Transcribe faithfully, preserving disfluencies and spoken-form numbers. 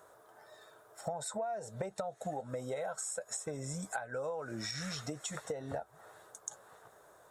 Françoise Bettencourt-Meyers saisit alors le juge des tutelles.